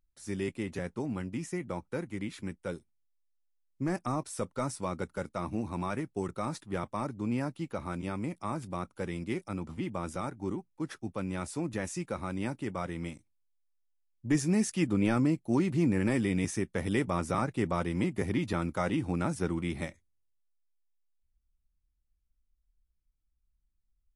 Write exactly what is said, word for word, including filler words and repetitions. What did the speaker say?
जिले के जैतो मंडी से डॉक्टर गिरीश मित्तल। मैं आप सबका स्वागत करता हूं हमारे पॉडकास्ट व्यापार दुनिया की कहानियां में। आज बात करेंगे अनुभवी बाजार गुरु कुछ उपन्यासों जैसी कहानियां के बारे में। बिजनेस की दुनिया में कोई भी निर्णय लेने से पहले बाजार के बारे में गहरी जानकारी होना जरूरी है।